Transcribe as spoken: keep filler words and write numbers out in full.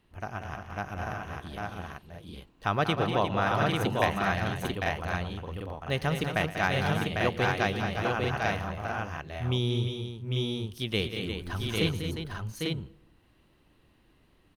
พระอรหันต์พระอรหันต์ละเอียดพระอรหันต์ละเอียดถามว่าที่ผมบอกมาว่าที่สิบแปดกายนี้สิบแปดกายนี้ผมจะบอกในทั้งสิบแปดกายทั้งสิบแปดยกเป็นกายนี้ยกเป็นกายของพระอรหันต์แล้วมีมีกิเลสอยู่ทั้งสิ้นทั้งสิ้น